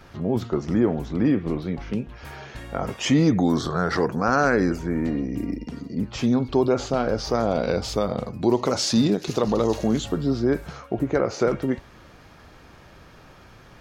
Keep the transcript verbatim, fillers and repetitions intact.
músicas, liam os livros, enfim, artigos, né, jornais, e, e tinham toda essa, essa, essa burocracia que trabalhava com isso para dizer o que era certo.